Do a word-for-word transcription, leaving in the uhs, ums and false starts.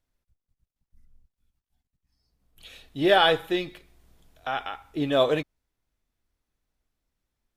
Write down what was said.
Yeah, I think, uh, you know, and